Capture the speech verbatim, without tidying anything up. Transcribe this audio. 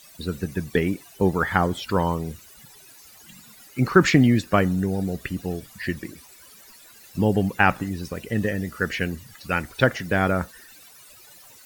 of the debate over how strong encryption used by normal people should be. Mobile app that uses like end-to-end encryption designed to protect your data.